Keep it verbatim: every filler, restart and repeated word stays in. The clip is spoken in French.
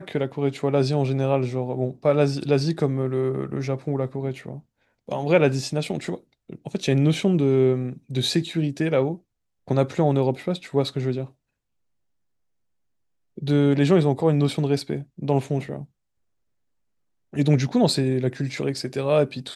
que la Corée, tu vois, l'Asie en général, genre, bon, pas l'Asie, l'Asie comme le, le Japon ou la Corée, tu vois. Bah, en vrai, la destination, tu vois, en fait, il y a une notion de, de sécurité là-haut qu'on n'a plus en Europe, je sais pas si tu vois ce que je veux dire. De, les gens, ils ont encore une notion de respect, dans le fond, tu vois. Et donc, du coup, non, c'est la culture, et cetera. Et puis tout